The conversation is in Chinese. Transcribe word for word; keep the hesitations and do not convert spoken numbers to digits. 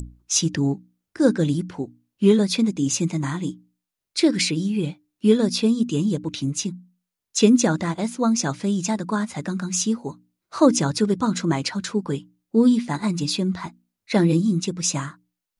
吸毒，个个离谱，娱乐圈的底线在哪里？这个十一月，娱乐圈一点也不平静。前脚大 S 汪小菲一家的瓜才刚刚熄火，后脚就被爆出买超出轨，吴亦凡案件宣判，让人应接不暇。